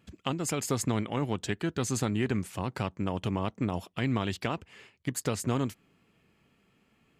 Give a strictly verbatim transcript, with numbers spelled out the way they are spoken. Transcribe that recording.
Anders als das neun Euro Ticket, das es an jedem Fahrkartenautomaten auch einmalig gab, gibt's das neunundvierzig